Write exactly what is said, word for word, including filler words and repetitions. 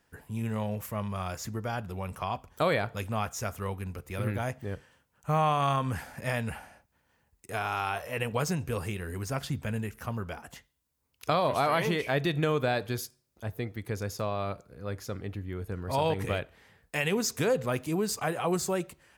you know, from uh, Superbad, the one cop. Oh, yeah. Like, not Seth Rogen, but the other mm-hmm. guy. Yeah. Um, and uh, and it wasn't Bill Hader. It was actually Benedict Cumberbatch. Oh, I, actually, I did know that just, I think, because I saw, like, some interview with him or something. Oh, okay. But and it was good. Like, it was, I, I was like,